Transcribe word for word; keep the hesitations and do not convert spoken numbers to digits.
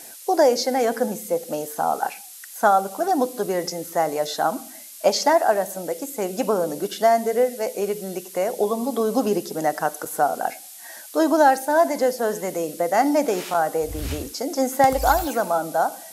Bu da eşine yakın hissetmeyi sağlar. Sağlıklı ve mutlu bir cinsel yaşam, eşler arasındaki sevgi bağını güçlendirir ve evlilikte olumlu duygu birikimine katkı sağlar. Duygular sadece sözle değil, bedenle de ifade edildiği için cinsellik aynı zamanda